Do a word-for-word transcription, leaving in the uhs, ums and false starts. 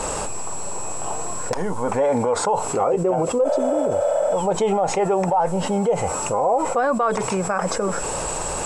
É engrossou? Não, deu muito leitinho. Eu botei de manhã cedo um balde de enchim desse. Ó. Põe o balde aqui, Varra, deixa eu...